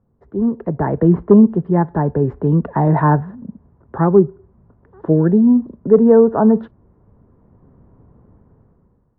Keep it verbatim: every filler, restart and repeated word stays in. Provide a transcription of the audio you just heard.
think a dye-based ink. If you have dye-based ink, I have probably forty videos on the channel.